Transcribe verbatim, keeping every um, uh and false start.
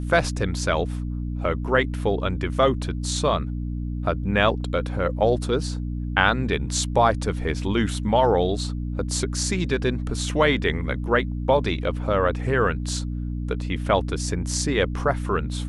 Fest himself, her grateful and devoted son, had knelt at her altars and, in spite of his loose morals, had succeeded in persuading the great body of her adherents that he felt a sincere preference